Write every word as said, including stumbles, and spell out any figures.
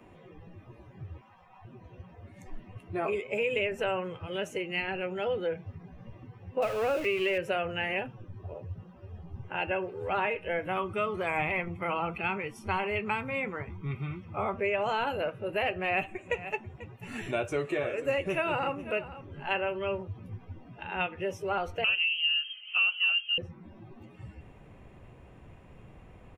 No. He, he lives on, let's see now, I don't know the what road he lives on now. I don't write or don't go there. I haven't for a long time. It's not in my memory. Mm-hmm. Or Bill either, for that matter. That's okay. They come, but I don't know. I've just lost that.